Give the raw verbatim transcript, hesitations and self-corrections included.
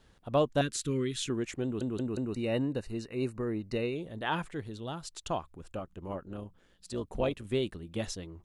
About that story, Sir Richmond was at the end of his Avebury day, and after his last talk with Doctor Martineau, still quite vaguely guessing